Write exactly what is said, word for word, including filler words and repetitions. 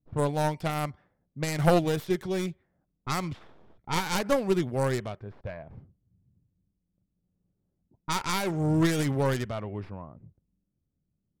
for a long time. Man, holistically, I'm I, I don't really worry about this staff. I, I really worried about Orgeron.